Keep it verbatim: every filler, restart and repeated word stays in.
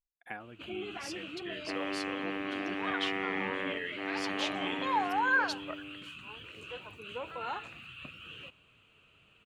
Allegheny Center is also home to the National Aviary situated in Forest Park.